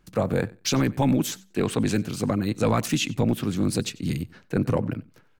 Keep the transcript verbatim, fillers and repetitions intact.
sprawę, przynajmniej pomóc tej osobie zainteresowanej załatwić i pomóc rozwiązać jej ten problem.